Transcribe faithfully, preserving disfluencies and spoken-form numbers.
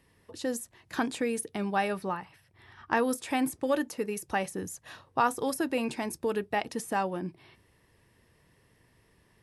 cultures, countries and way of life. I was transported to these places, whilst also being transported back to Selwyn.